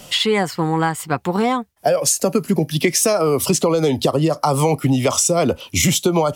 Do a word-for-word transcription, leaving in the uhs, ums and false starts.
à ce moment-là, c'est pas pour rien. Alors, c'est un peu plus compliqué que ça. Euh, Frisk Orleans a une carrière avant qu'Universal, justement